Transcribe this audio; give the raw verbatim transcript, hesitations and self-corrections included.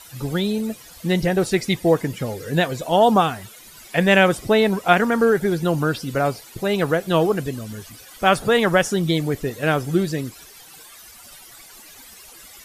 green Nintendo sixty-four controller, and that was all mine. And then I was playing, I don't remember if it was No Mercy, but I was playing a, re- no, it wouldn't have been No Mercy. But I was playing a wrestling game with it, and I was losing.